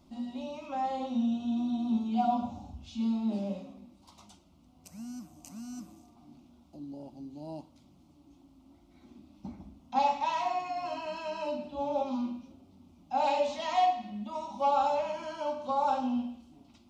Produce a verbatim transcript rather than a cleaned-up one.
لمن يخشى الله الله أأنتم أشد خلقا